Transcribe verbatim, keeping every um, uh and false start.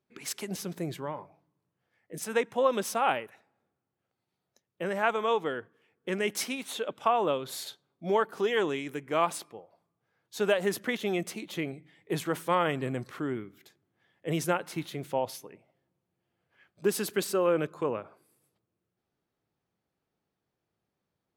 but he's getting some things wrong. And so they pull him aside, and they have him over, and they teach Apollos more clearly the gospel so that his preaching and teaching is refined and improved, and he's not teaching falsely. This is Priscilla and Aquila.